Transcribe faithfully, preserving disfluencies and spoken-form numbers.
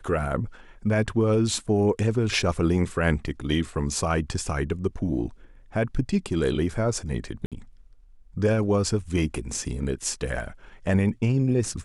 crab that was forever shuffling frantically from side to side of the pool had particularly fascinated me. There was a vacancy in its stare and an aimless